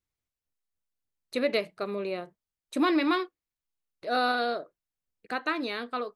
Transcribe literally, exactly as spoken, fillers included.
Coba deh kamu lihat. Cuman memang, eee, katanya kalau